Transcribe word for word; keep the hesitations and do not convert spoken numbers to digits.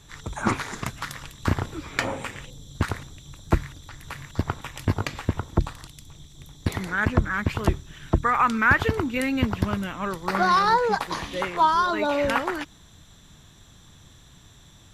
Imagine actually, bro. Imagine getting enjoyment out of ruining other people's days. Like, hell